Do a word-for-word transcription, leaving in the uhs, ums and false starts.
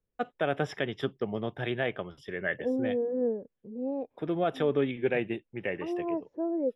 だったら確かにちょっと物足りないかもしれないでうすね。んうん。ね。子供はちょうどいいぐらいで、みたいああ、でしたけど。そうで